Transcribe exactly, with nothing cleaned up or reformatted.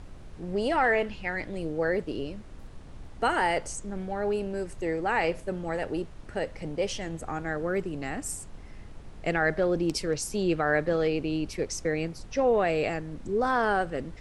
we are inherently worthy, but the more we move through life, the more that we put conditions on our worthiness and our ability to receive, our ability to experience joy and love and